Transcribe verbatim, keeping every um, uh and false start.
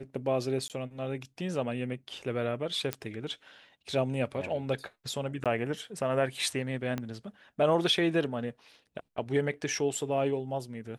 bazı restoranlarda gittiğin zaman yemekle beraber şef de gelir. İkramını yapar. on Evet. dakika sonra bir daha gelir. Sana der ki işte yemeği beğendiniz mi? Ben orada şey derim hani ya bu yemekte şu olsa daha iyi olmaz mıydı?